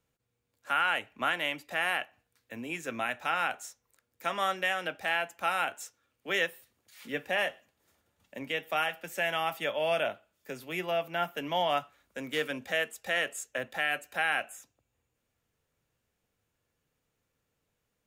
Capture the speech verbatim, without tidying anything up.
Hi, my name's Pat, and these are my pots. Come on down to Pat's Pots with your pet and get five percent off your order, because we love nothing more than giving pets pets at Pat's Pots.